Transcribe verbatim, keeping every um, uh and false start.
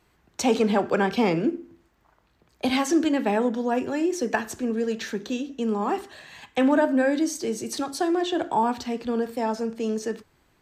taken help when I can. It hasn't been available lately, so that's been really tricky in life. And what I've noticed is it's not so much that I've taken on a thousand things of